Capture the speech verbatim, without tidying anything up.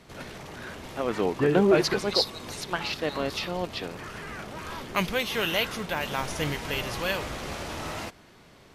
That was awkward. Yeah, no, it's because I got smashed there by a charger. I'm pretty sure Electro died last time we played as well.